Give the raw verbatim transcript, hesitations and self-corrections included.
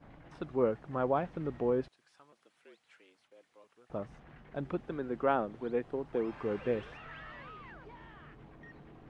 At work, my wife and the boys took some of the fruit trees we had brought with us and put them in the ground where they thought they would grow best.